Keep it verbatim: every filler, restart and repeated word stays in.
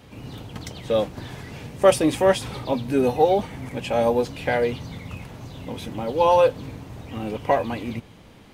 So first things first, I'll do the hole, which I always carry obviously in my wallet and as a part of my E D.